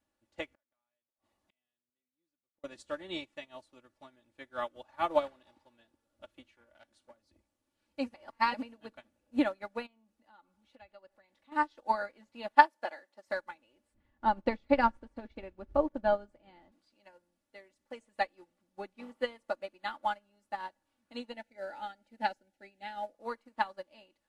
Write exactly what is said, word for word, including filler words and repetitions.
and take that guide and maybe use it before they start anything else with a deployment and figure out, well, how do I want to implement a feature X, Y, Z? Exactly. I mean, with, okay. you know, you're weighing, um, should I go with branch cache or is D F S better to serve my needs? Um, there's trade-offs associated with both of those, and, you know, there's places that you would use this, but maybe not want to use that. And even if you're on two thousand three now or two thousand eight,